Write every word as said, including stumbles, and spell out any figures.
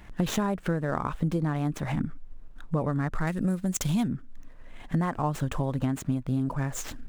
I shied further off and did not answer him. What were my private movements to him? And that also told against me at the inquest.